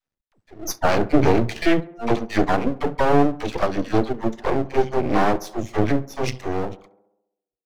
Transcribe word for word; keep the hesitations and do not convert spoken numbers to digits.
Im Zweiten Weltkrieg wurde die Randbebauung durch alliierte Luftangriffe nahezu völlig zerstört.